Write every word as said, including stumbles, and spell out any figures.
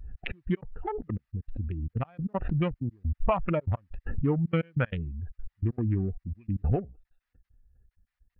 Keep your confidence, Mister B, that I have not forgotten your buffalo hunt, your mermaid, nor your woolly horse.